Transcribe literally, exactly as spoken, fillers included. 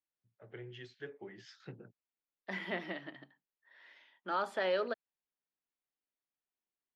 Aprendi isso depois. Nossa, eu